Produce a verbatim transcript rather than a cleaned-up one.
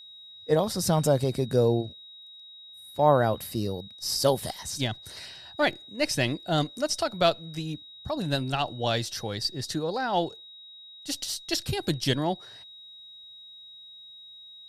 It also sounds like it could go far outfield so fast. Yeah. All right, next thing, um, let's talk about the probably the not wise choice is to allow just, just, just camp in general.